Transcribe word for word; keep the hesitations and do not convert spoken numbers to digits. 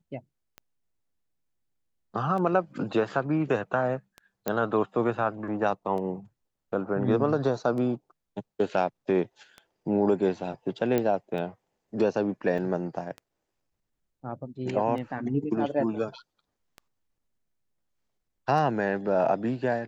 हाँ मतलब जैसा भी रहता है है ना, दोस्तों के साथ भी जाता हूँ, गर्लफ्रेंड के, हम्म। मतलब जैसा भी के हिसाब से, मूड के हिसाब से चले जाते हैं, जैसा भी प्लान बनता है। आप अभी और अपने फैमिली के स्कूल साथ रहते स्कूल हैं? का, हाँ मैं ब- अभी क्या है,